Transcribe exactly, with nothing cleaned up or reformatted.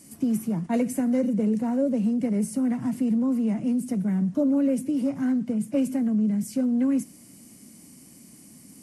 Justicia. Alexander Delgado de Gente de Zona afirmó vía Instagram: como les dije antes, esta nominación no es